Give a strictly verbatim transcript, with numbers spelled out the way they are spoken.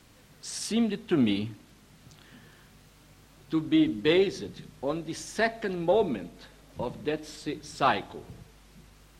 seemed to me to be based on the second moment of that cycle,